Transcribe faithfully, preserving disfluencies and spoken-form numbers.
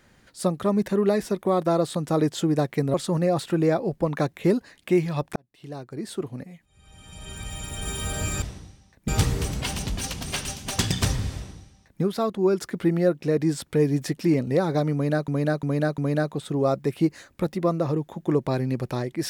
संक्रमितहरूलाई सरकारद्वारा सञ्चालित सुविधा केन्द्र हुने अस्ट्रेलिया ओपनका खेल केही हप्ता ढिला गरी सुरु हुने। न्यू साउथ वेल्सकी प्रिमियर ग्ल्याडिस बेरिजिक्लियनले आगामी महिनाको महिनाको महिनाको महिनाको सुरुवातदेखि प्रतिबन्धहरू खुकुलो पारिने बताएकी